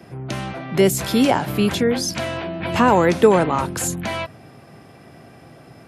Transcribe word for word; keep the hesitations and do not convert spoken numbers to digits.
This Kia features power door locks,